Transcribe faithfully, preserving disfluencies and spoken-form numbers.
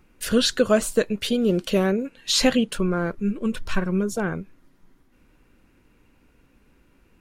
frisch gerösteten Pinienkernen, Cherrytomaten und Parmesan.